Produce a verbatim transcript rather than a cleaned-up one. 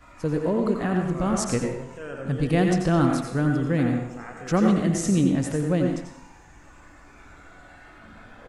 So they all got out of the basket and began to dance round the ring, drumming and singing as they went.